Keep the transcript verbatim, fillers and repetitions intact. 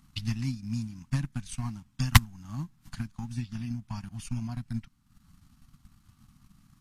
de lei minim per persoană per lună. Cred că optzeci de lei nu pare o sumă mare pentru